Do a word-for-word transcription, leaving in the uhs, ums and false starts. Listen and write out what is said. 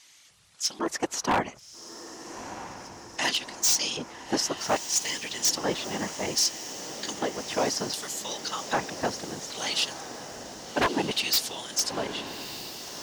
So let's get started. As you can see, this looks like the standard installation interface, complete with choices for full, compact, and custom installation. But I'm going to choose full installation.